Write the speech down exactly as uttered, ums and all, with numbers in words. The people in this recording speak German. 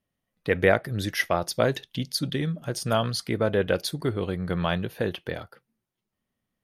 Der Berg im Südschwarzwald dient zudem als Namensgeber der dazugehörigen Gemeinde Feldberg.